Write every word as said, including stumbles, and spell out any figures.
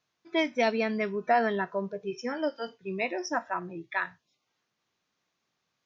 Ya habían debutado en la competición los dos primeros afroamericanos.